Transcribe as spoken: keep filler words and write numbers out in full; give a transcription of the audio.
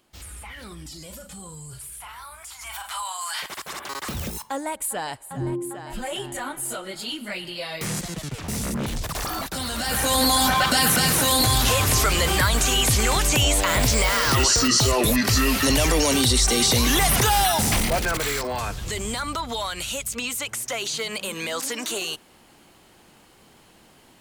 Sound Liverpool. Sound Liverpool. Alexa, Alexa, play Danceology Radio. Coming back for more, back, back for more. Hits from the nineties, noughties, and now. This is how we do. The number one music station. Let's go! What number do you want? The number one hits music station in Milton Keynes.